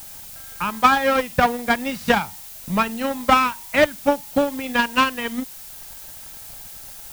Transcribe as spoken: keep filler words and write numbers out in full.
ambayo itaunganisha manyumba elfu kumi na nane